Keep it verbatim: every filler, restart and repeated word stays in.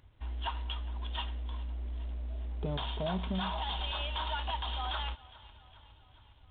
Tem os pontos.